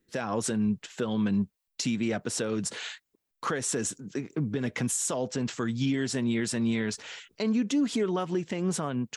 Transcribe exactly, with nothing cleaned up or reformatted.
thousand film and T V episodes. Chris has been a consultant for years and years and years. And you do hear lovely things on